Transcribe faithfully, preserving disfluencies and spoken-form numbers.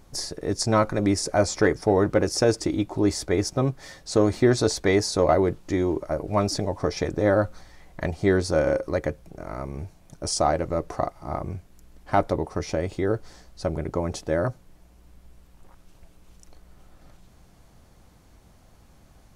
It's, it's not going to be as straightforward, but it says to equally space them. So here's a space, so I would do uh, one single crochet there, and here's a like a, um, a side of a pro, um, half double crochet here. So I'm going to go into there.